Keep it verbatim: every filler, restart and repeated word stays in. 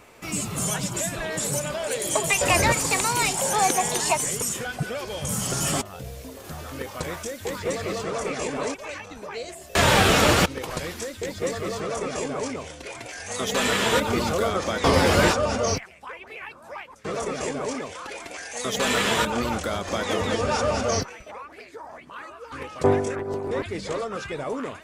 Un pescador llamó a esposa Me parece que es Me parece que es uno. Nos van a tener que nunca Nos van a tener nunca Pato. Que solo nos queda uno.